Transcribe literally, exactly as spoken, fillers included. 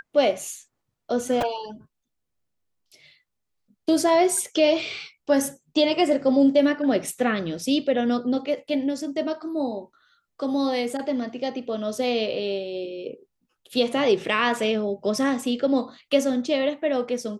Pues, o sea, tú sabes que, pues, tiene que ser como un tema como extraño, ¿sí? Pero no, no que, que no es un tema como, como de esa temática tipo, no sé, eh, fiesta de disfraces o cosas así como que son chéveres, pero que son